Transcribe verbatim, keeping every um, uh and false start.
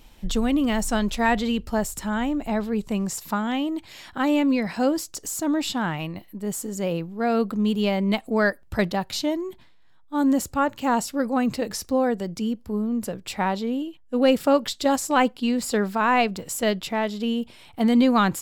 Joining us on Tragedy Plus Time, Everything's Fine. I am your host, Summer Shine. This is a Rogue Media Network production. On this podcast, we're going to explore the deep wounds of tragedy, the way folks just like you survived said tragedy, and the nuances